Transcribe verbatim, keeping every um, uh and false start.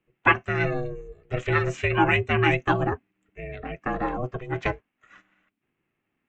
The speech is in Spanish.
parte del, del final del siglo veinte en una dictadura, eh, la dictadura de Augusto Pinochet.